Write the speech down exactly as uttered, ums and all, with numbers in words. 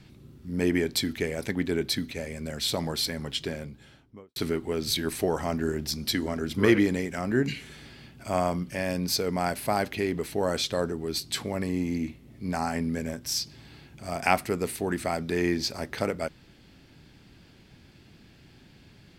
maybe a two K. I think we did a two K in there somewhere sandwiched in. Most of it was your four hundreds and two hundreds, maybe an eight hundred. Um, and so my five K before I started was twenty-nine minutes. Uh, after the forty-five days, I cut it by